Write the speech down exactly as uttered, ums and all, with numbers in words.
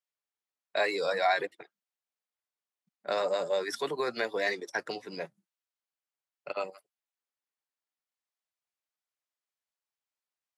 أيوه، أيوه عارفها. آه، آه، آه، بيدخلوا جوّه دماغه يعني بيتحكموا في دماغه. آه.